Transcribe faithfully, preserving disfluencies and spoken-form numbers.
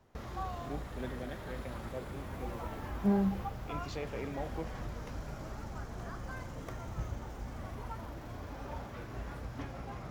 ولاد وبنات نرجع برضه ولاد وبنات. مم. انت شايفه ايه الموقف؟